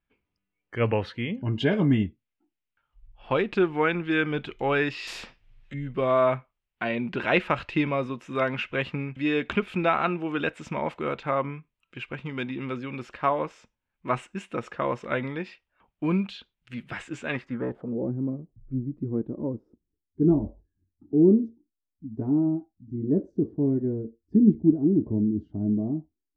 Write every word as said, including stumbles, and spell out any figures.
Grabowski und Jeremy. Heute wollen wir mit euch über ein Dreifachthema sozusagen sprechen. Wir knüpfen da an, wo wir letztes Mal aufgehört haben. Wir sprechen über die Invasion des Chaos. Was ist das Chaos eigentlich? Und wie, was ist eigentlich die Welt von Warhammer? Wie sieht die heute aus? Genau. Und da die letzte Folge ziemlich gut angekommen ist scheinbar,